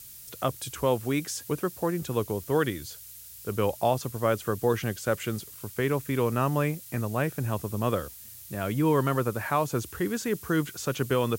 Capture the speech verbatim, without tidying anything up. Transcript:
up to twelve weeks with reporting to local authorities. The bill also provides for abortion exceptions for fatal fetal anomaly and the life and health of the mother. Now, you will remember that the House has previously approved such a bill in the